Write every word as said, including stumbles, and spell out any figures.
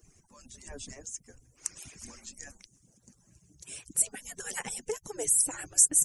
Bom dia, Jéssica. Bom dia. Desembargadora, é, para começarmos,